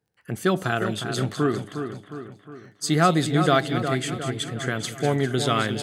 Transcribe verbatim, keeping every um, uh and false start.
and fill patterns is improved. See how these new documentation tools can transform your designs